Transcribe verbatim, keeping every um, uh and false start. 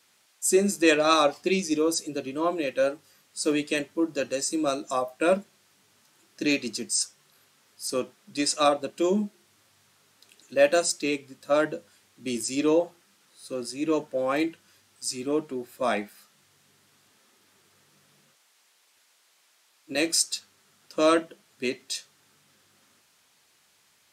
Since there are three zeros in the denominator, so we can put the decimal after three digits. So these are the two. Let us take the third be zero. So zero point zero two five. Next, third bit